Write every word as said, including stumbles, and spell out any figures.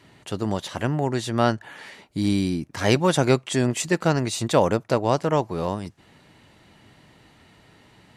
저도 뭐 잘은 모르지만 이 다이버 자격증 취득하는 게 진짜 어렵다고 하더라고요.